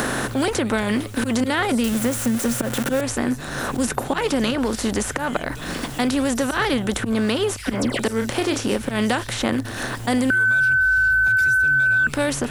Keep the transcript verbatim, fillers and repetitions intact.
Winterbourne, who denied the existence of such a person, was quite unable to discover, and he was divided between amazement at the rapidity of her induction and in Percival.